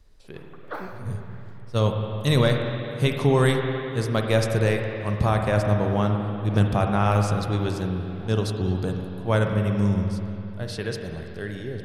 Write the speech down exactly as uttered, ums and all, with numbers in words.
So anyway, hey Corey is my guest today on podcast number one. We've been partners since we was in middle school, been quite a many moons. That shit, it's been like thirty years.